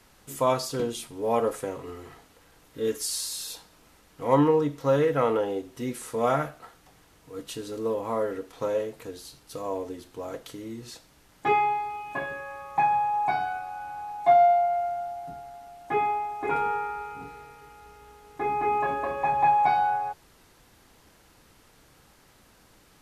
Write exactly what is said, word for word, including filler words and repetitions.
Foster's Water Fountain. It's normally played on a D flat, which is a little harder to play because it's all these black keys.